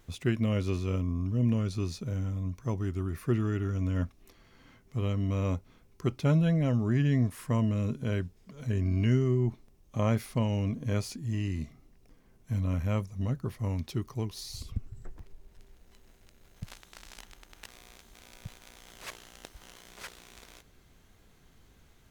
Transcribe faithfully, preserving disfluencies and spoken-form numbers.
street noises and room noises and probably the refrigerator in there. But I'm uh, pretending I'm reading from a, a, a new iPhone S E, and I have the microphone too close.